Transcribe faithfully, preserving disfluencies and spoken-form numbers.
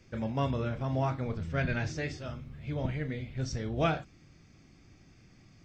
I'm a mumbler. If I'm walking with a friend and I say something, he won't hear me. He'll say, what?